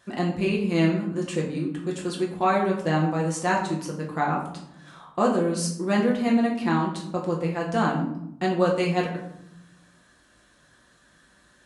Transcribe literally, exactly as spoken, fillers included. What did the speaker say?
and paid him the tribute which was required of them by the statutes of the craft. Others rendered him an account of what they had done, and what they had